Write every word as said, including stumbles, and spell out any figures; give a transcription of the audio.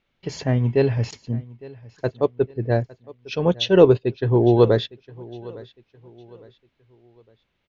که سنگدل هستیم. خطاب به پدر: شما چرا به فکر حقوق بشر